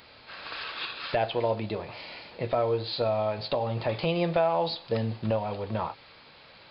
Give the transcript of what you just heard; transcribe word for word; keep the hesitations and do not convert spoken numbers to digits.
that's what I'll be doing. If I was uh, installing titanium valves, then no, I would not.